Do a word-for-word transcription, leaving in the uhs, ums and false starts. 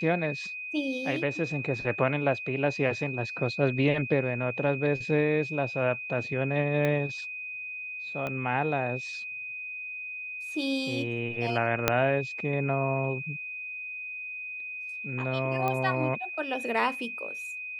excepciones. Hay Sí, veces en que se ponen las pilas y hacen las cosas bien, pero en otras veces las adaptaciones son malas. sí. Y la verdad es que no, A mí me gusta no, mucho por los gráficos.